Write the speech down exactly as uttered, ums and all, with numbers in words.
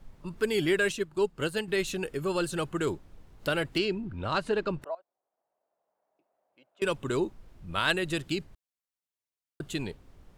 Company లీడర్షిప్కు presentation ఇవ్వవలసినప్పుడు తన team నాసిరకం project ఇచ్చినప్పుడు మేనేజర్కి వచ్చింది.